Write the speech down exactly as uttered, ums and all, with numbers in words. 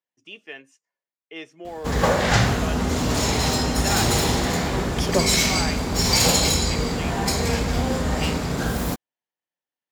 defense is more.